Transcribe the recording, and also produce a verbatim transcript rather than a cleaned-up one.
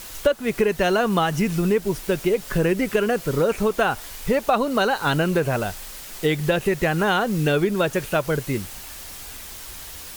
पुस्तक विक्रेत्याला माझी जुनी पुस्तके खरेदी करण्यात रस होता हे पाहून मला आनंद झाला. एकदाचे त्यांना नवीन वाचक सापडतील.